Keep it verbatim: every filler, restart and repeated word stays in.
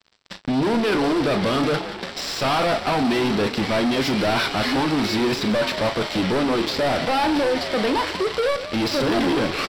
número um da banda, Sara Almeida, que vai me ajudar a conduzir esse bate-papo aqui. Boa noite, Sara. Boa noite, tô bem aflita. Isso aí.